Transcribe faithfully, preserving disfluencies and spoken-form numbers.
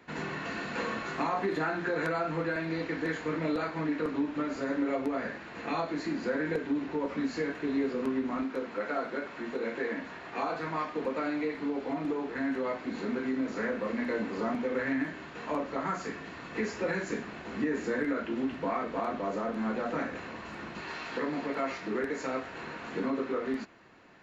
आप ये जानकर हैरान हो जाएंगे कि देश भर में लाखों लीटर दूध में जहर मिला हुआ है। आप इसी जहरीले दूध को अपनी सेहत के लिए जरूरी मानकर घटाघट पीते रहते हैं। आज हम आपको बताएंगे कि वो कौन लोग हैं जो आपकी जिंदगी में जहर भरने का इंतजाम कर रहे हैं और कहां से, किस तरह से ये जहरीला दूध बार बार बाजार में आ जाता है। ब्रह्म प्रकाश दुबे के साथ विनोद।